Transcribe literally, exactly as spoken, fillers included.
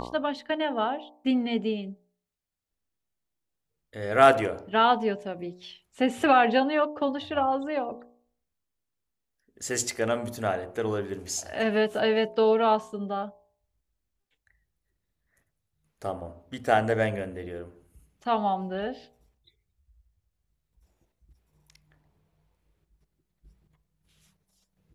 İşte başka ne var? Dinlediğin. Ee, radyo. Radyo tabii ki. Sesi var, canı yok, konuşur, ağzı yok. Ses çıkaran bütün aletler olabilir misin? Evet, evet doğru aslında. Tamam. Bir tane de ben gönderiyorum. Tamamdır.